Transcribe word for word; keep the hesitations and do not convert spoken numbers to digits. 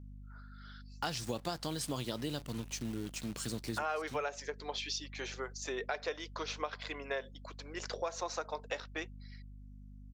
Ah, je vois pas, attends, laisse-moi regarder là pendant que tu me, tu me présentes les autres. Ah oui, voilà, c'est exactement celui-ci que je veux. C'est Akali, Cauchemar criminel. Il coûte mille trois cent cinquante R P.